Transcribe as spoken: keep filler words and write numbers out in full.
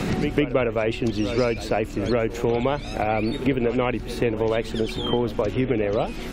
Big, big motivations is road safety, road trauma. Um, given that ninety percent of all accidents are caused by human error,